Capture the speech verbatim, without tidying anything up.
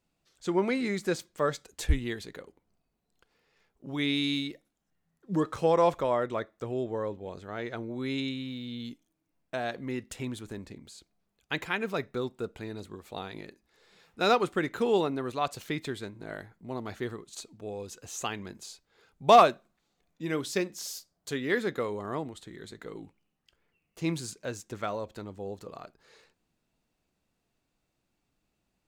So when we used this first two years ago, we were caught off guard like the whole world was, right? And we uh, made teams within teams and kind of like built the plane as we were flying it. Now that was pretty cool, and there was lots of features in there. One of my favorites was assignments. But, you know, since two years ago, or almost two years ago, Teams has, has developed and evolved a lot.